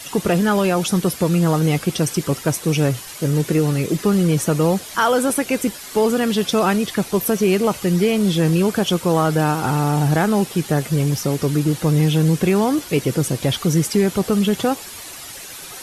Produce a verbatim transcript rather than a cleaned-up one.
Prehnalo, ja už som to spomínala v nejakej časti podcastu, že ten Nutrilón jej úplne nesadol. Ale zase keď si pozriem, že čo Anička v podstate jedla v ten deň, že Milka čokoláda a hranolky, tak nemusel to byť úplne, že Nutrilón. Viete, to sa ťažko zisťuje potom, že čo?